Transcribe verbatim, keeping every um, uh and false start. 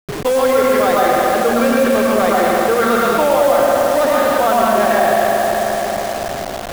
For your Christ and the wisdom of Christ, there is a